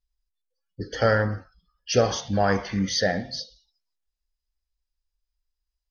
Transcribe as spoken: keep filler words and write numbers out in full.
the term "just my two cents".